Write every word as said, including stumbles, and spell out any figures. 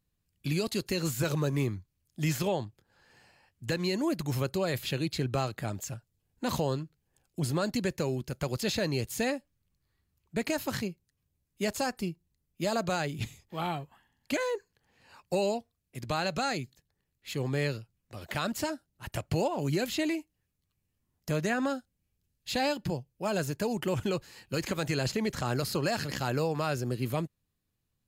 להיות יותר זרמנים, לזרום. דמיינו את גופתו האפשרית של בר קמצא. נכון, הוזמנתי בטעות, אתה רוצה שאני אצא? בכיף אחי, יצאתי, יאללה ביי. וואו. כן. או את בעל הבית, שאומר, בר קמצא, אתה פה, האויב שלי? אתה יודע מה? שער פה. וואלה, זה טעות, לא, לא, לא התכוונתי להשלים איתך, אני לא סולח לך, לא, מה, זה מריבה.